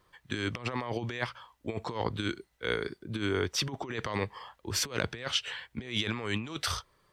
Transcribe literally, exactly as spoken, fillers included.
de Benjamin Robert ou encore de, euh, de Thibaut Collet pardon, au saut à la perche, mais également une autre